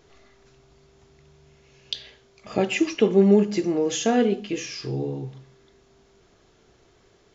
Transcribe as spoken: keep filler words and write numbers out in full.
хочу чтобы мультик малышарики шел